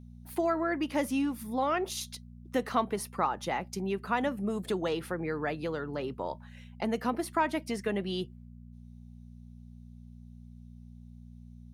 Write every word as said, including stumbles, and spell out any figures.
forward because you've launched the Compass Project and you've kind of moved away from your regular label. And the Compass Project is going to be